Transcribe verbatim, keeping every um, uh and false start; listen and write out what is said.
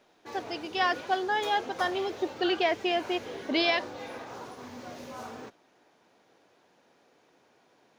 सकते क्योंकि आजकल ना यार पता नहीं वो छिपकली कैसी ऐसी रिएक्ट